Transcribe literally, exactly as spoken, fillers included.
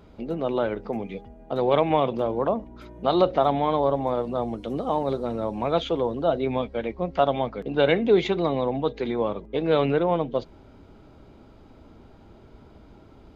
வந்து நல்லா எடுக்க முடியும். அது உரமா இருந்தா கூட நல்ல தரமான உரமா இருந்தா மட்டும்தான் அவங்களுக்கு அந்த மகசூலை வந்து அதிகமா கிடைக்கும், தரமா கிடைக்கும். இந்த ரெண்டு விஷயத்துல நாங்க ரொம்ப தெளிவா இருக்கோம். எங்க நிறுவனம்